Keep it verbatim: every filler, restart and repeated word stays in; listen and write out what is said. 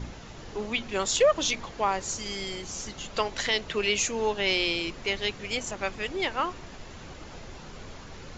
Oui, bien sûr, j'y crois. Si, si tu t'entraînes tous les jours et t'es régulier, ça va venir, hein.